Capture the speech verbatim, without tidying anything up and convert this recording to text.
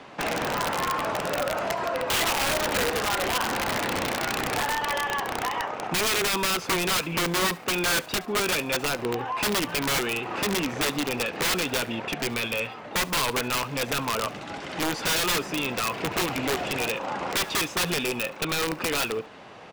နိုင်ငံမှာဆိုရင်တော့ဒီလိုမျိုးပင်လယ်ဖြတ်ကူရတဲ့နေစားကိုခမိတင်မောတွေခမိဇက်ကြီးတွေနဲ့တောနေကြပြီးဖြစ်ပေမဲ့လည်းကော့ဘော်ရနောနေစားမှာတော့လူဆိုင်လို့စီးရင်တော့ဖုတ်ဖုတ်ဒီလိုဖြစ်နေတဲ့ကချစ်ဆက်လက်လေးနဲ့တမန်ဦးခေတ်ကလို့